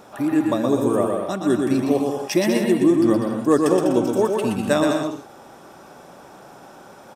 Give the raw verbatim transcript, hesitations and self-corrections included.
repeated by over a hundred people, chanting the Rudram for a total of fourteen thousand.